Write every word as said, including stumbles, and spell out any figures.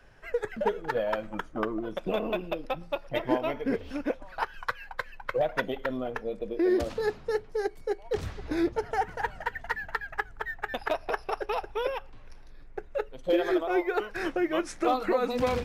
Yeah, it's smooth. Hey, come on, we have to beat them, man. We have to beat them, man. I got, I got stuck crossbar.